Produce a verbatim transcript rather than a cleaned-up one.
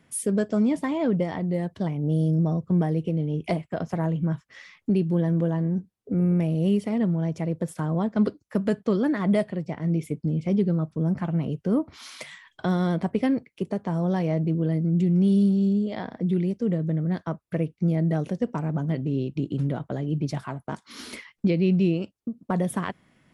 Sebetulnya saya udah ada planning mau kembali ke Indonesia, eh ke Australia maaf, di bulan-bulan Mei saya udah mulai cari pesawat. Kebetulan ada kerjaan di Sydney, saya juga mau pulang karena itu. Uh, tapi kan kita tahu lah ya di bulan Juni, uh, Juli itu udah benar-benar outbreak-nya Delta itu parah banget di di Indo, apalagi di Jakarta. Jadi di pada saat